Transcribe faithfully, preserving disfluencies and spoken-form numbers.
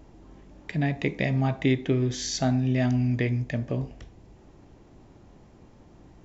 Can I Take The M R T to San Lian Deng Temple?